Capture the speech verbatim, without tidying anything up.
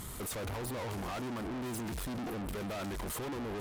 zweitausender auch im Radio mein Unwesen getrieben, und wenn da ein Mikrofon in